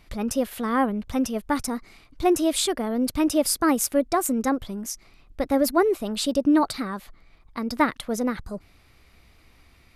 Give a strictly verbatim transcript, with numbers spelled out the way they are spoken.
Plenty of flour and plenty of butter, plenty of sugar and plenty of spice for a dozen dumplings, but there was one thing she did not have, and that was an apple.